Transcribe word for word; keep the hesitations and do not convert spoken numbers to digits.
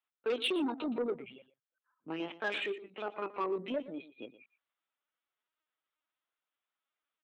Причин на то было две. Моя старшая сестра пропала без вести.